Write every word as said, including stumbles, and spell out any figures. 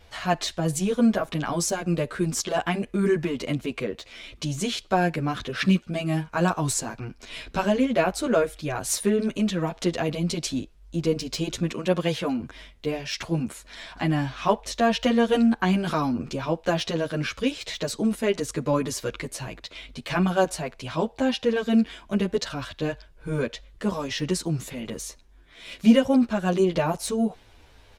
hat basierend auf den Aussagen der Künstler ein Ölbild entwickelt, die sichtbar gemachte Schnittmenge aller Aussagen. Parallel dazu läuft Yas Film Interrupted Identity, Identität mit Unterbrechung, der Strumpf. Eine Hauptdarstellerin, ein Raum. Die Hauptdarstellerin spricht, das Umfeld des Gebäudes wird gezeigt. Die Kamera zeigt die Hauptdarstellerin und der Betrachter hört Geräusche des Umfeldes. Wiederum parallel dazu